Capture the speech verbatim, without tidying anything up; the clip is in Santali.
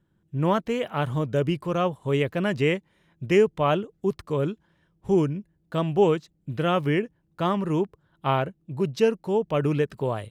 ᱱᱚᱣᱟᱛᱮ ᱟᱨᱦᱚᱸ ᱫᱟᱵᱤ ᱠᱚᱨᱟᱣ ᱦᱳᱭ ᱟᱠᱟᱱᱟ ᱡᱮ, ᱫᱮᱵᱽᱯᱟᱞ, ᱩᱛᱠᱚᱞ, ᱦᱩᱱ, ᱠᱚᱢᱵᱳᱡ, ᱫᱨᱟᱵᱤᱲ, ᱠᱟᱢᱨᱩᱯ ᱟᱨ ᱜᱩᱡᱡᱚᱨ ᱠᱚ ᱯᱟᱹᱰᱩ ᱞᱮᱫ ᱠᱚᱣᱟᱭ ᱾